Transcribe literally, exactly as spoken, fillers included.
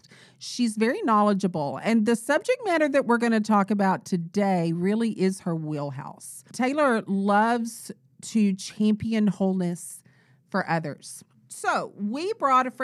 She's very knowledgeable, and the subject matter that we're going to talk about today really is her wheelhouse. Taylor loves to champion wholeness for others. So we brought a friend